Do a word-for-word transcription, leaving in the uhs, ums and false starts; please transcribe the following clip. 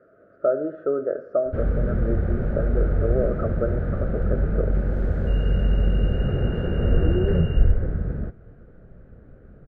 Studies show that sound sustainability standards lower a company's cost of capital.